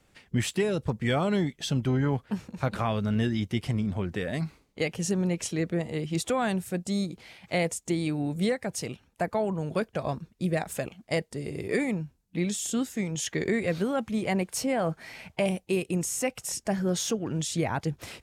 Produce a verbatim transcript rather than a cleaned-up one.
Mysteriet på Bjørnø, som du jo har gravet dig ned i det kaninhul der, ikke? Jeg kan simpelthen ikke slippe øh, historien, fordi at det jo virker til. Der går nogle rygter om, i hvert fald, at øh, øen, lille sydfynske ø, er ved at blive annekteret af øh, en sekt, der hedder Solens Hjerte.